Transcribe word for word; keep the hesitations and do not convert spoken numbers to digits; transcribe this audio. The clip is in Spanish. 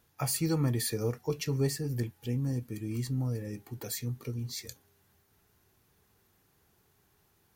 Ha sido merecedor ocho veces del Premio de Periodismo de la Diputación Provincial.